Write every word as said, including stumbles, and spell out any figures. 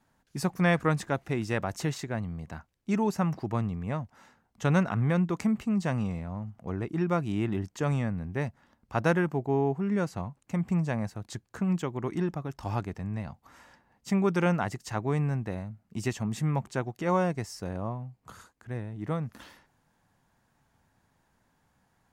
이석훈의 브런치 카페 이제 마칠 시간입니다. 일오삼구 번님이요. 저는 안면도 캠핑장이에요. 원래 일박 이일 일정이었는데 바다를 보고 홀려서 캠핑장에서 즉흥적으로 일박을 더 하게 됐네요. 친구들은 아직 자고 있는데 이제 점심 먹자고 깨워야겠어요. 그래, 이런